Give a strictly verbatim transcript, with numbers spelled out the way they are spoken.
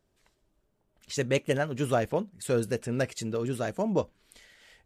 İşte beklenen ucuz iPhone, sözde tırnak içinde ucuz iPhone bu.